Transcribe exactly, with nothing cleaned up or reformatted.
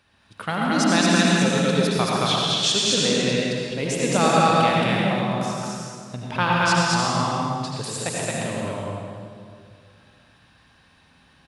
Crown this man over to his pouch, shook the lid, placed the dart again in the masks, and passed on to the second door.